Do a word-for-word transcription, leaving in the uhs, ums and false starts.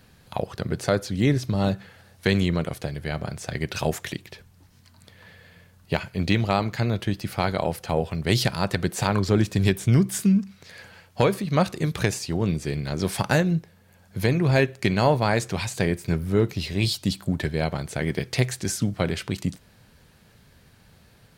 auch. Dann bezahlst du jedes Mal, wenn jemand auf deine Werbeanzeige draufklickt. Ja, in dem Rahmen kann natürlich die Frage auftauchen, welche Art der Bezahlung soll ich denn jetzt nutzen? Häufig macht Impressionen Sinn. Also vor allem, wenn du halt genau weißt, du hast da jetzt eine wirklich richtig gute Werbeanzeige. Der Text ist super, der spricht die